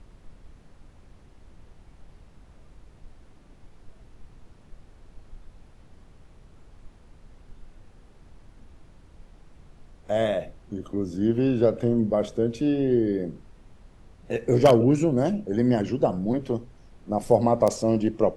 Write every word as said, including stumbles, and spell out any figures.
É, inclusive já tem bastante. é, Eu já uso, né? Ele me ajuda muito na formatação de